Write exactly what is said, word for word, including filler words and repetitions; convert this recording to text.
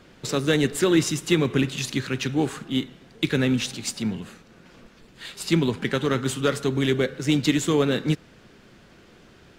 Создание целой системы политических рычагов и экономических стимулов. Стимулов, при которых государства были бы заинтересованы не